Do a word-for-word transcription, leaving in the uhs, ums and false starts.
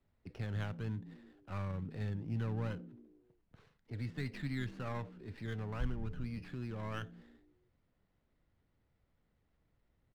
It can happen. Um, and you know what? If you stay true to yourself, if you're in alignment with who you truly are,